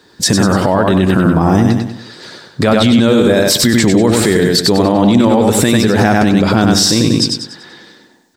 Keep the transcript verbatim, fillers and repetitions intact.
It's in her heart and in her mind. God, you know that spiritual warfare that's going on. You know all the things that are happening behind the scenes.